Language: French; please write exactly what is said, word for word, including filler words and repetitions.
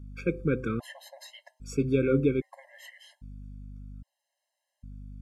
chaque matin sur son site ses dialogues avec